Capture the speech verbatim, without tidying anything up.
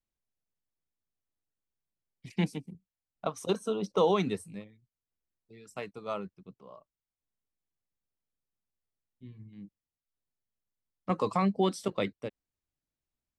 やっぱそれする人多いんですね。そういうサイトがあるってことは。うんうん。なんか観光地とか行ったり。